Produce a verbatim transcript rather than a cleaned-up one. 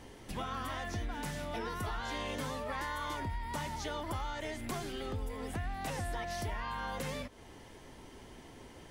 Watch and watching around, fight your hardest but lose. It's like shouting.